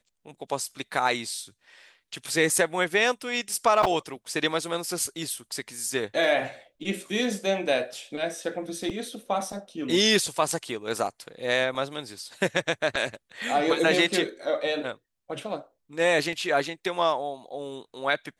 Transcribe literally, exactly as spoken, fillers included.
Como que eu posso explicar isso? Tipo, você recebe um evento e dispara outro. Seria mais ou menos isso que você quis dizer. É, if this, then that, né? Se acontecer isso, faça aquilo. Isso, faça aquilo, exato. É mais ou menos isso. Aí eu, Mas eu a meio que. gente. É, é- É. pode falar. Né, a gente, a gente tem uma, um, um um app